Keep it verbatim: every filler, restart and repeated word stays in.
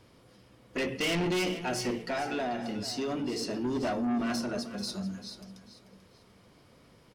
Pretende acercar la atención de salud aún más a las personas.